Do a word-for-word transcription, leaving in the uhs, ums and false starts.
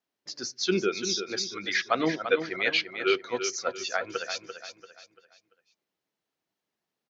Des Zündens lässt man die Spannung an der Primärspule kurzzeitig einbrechen.